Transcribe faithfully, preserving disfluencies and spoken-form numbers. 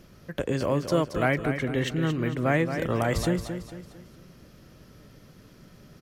It is also applied to traditional midwives licensed